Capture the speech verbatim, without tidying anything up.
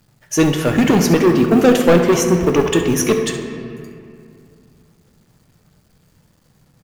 Sind Verhütungsmittel die umweltfreundlichsten Produkte, die es gibt?